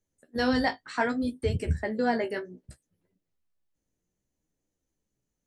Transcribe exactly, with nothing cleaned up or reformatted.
لا لا، حرام يتاكل، خلوه على جنب.